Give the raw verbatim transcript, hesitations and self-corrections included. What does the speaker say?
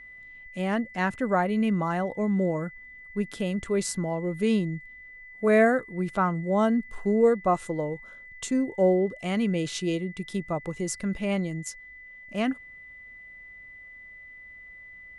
and after riding a mile or more, we came to a small ravine, where we found one poor buffalo, too old and emaciated to keep up with his companions, and